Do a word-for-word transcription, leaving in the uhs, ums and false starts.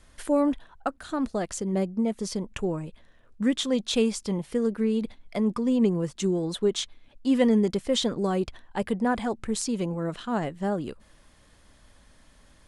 formed a complex and magnificent toy, richly chased and filigreed and gleaming with jewels which, even in the deficient light, I could not help perceiving were of high value.